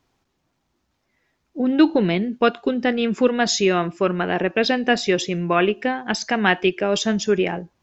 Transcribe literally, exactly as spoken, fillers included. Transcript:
Un document pot contenir informació en forma de representació simbòlica, esquemàtica o sensorial.